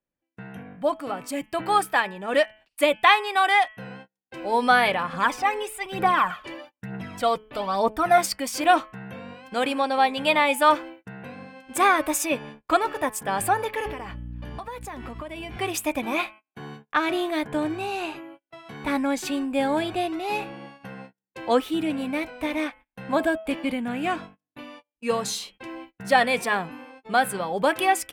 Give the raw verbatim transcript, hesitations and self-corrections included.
僕はジェットコースターに乗る。絶対に乗る。お前らはしゃぎすぎだ。ちょっとはおとなしくしろ。乗り物は逃げないぞ。じゃあ私この子たちと遊んでくるから、おばあちゃんここでゆっくりしててね。ありがとね。楽しんでおいでね。お昼になったら戻ってくるのよ。よし、じゃあ姉ちゃん、まずはお化け屋敷